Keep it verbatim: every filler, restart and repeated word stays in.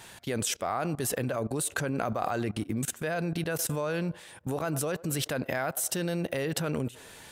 Jens Spahn, bis Ende August können aber alle geimpft werden, die das wollen. Woran sollten sich dann Ärztinnen, Eltern und